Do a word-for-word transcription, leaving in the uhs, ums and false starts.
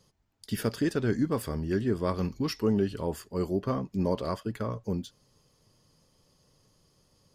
Die Vertreter der Überfamilie waren ursprünglich auf Europa, Nordafrika und